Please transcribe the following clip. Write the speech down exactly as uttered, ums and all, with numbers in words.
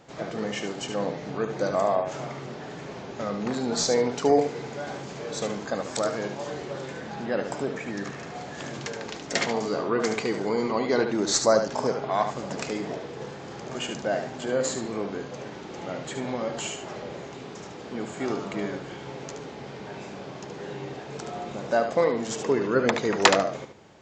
have to make sure that you don't rip that off. Um, using the same tool, some kind of flathead, you got a clip here that holds that ribbon cable in. All you got to do is slide the clip off of the cable. Push it back just a little bit, not too much. You'll feel it give. At that point, you just pull your ribbon cable out.